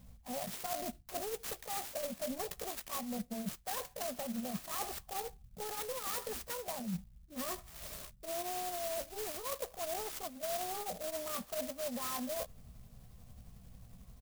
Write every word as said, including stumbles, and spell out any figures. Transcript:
é, sob críticas, ele foi muito criticado depois, tanto pelos adversários como por aliados também, né? E, e junto com isso veio uma, foi divulgado